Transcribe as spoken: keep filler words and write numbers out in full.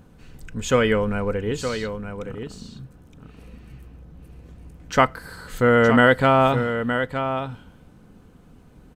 I'm sure you all know what it is. Sure you all know what it is. Um, truck for Truck America. For America.